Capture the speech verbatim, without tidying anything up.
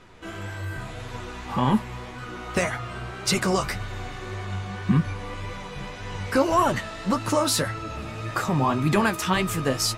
Huh? There. Take a look. Hmm? Go on. Look closer. Come on, we don't have time for this.